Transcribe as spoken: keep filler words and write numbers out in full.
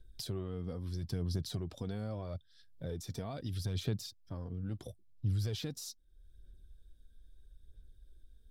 solo, vous êtes vous êtes solopreneur, euh, et cetera. Ils vous achètent, enfin le pro, ils vous achètent